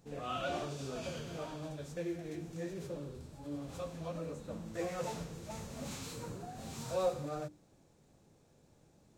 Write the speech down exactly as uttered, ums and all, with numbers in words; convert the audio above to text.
very, very, very some model of some